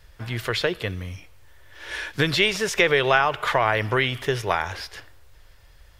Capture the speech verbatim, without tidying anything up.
have you forsaken me?" Then Jesus gave a loud cry and breathed his last.